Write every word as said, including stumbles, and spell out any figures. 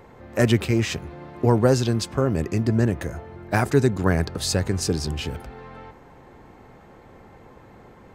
education, or residence permit in Dominica after the grant of second citizenship.